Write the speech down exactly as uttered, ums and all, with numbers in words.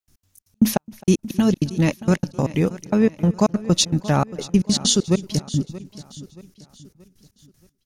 Infatti, in origine l'oratorio aveva un corpo centrale diviso su due piani.